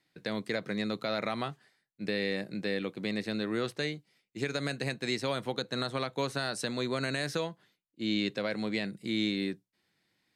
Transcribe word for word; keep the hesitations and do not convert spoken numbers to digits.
tengo que ir aprendiendo cada rama de, de lo que viene siendo el real estate. Y ciertamente gente dice, oh, enfócate en una sola cosa, sé muy bueno en eso y te va a ir muy bien. Y